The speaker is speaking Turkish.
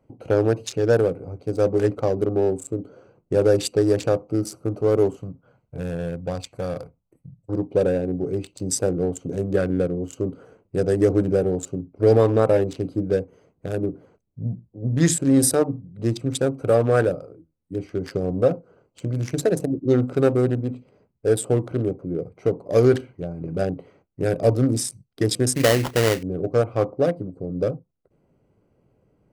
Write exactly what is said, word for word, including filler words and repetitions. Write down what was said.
travmatik şeyler var. Keza bu el kaldırma olsun ya da işte yaşattığı sıkıntılar olsun. Ee, başka gruplara yani bu eşcinsel olsun, engelliler olsun ya da Yahudiler olsun. Romanlar aynı şekilde. Yani bir sürü insan geçmişten travmayla yaşıyor şu anda. Çünkü düşünsene senin ırkına böyle bir e, soykırım yapılıyor. Çok ağır yani. Ben yani adın is- geçmesini dahi istemezdim. Yani. O kadar haklılar ki bu konuda.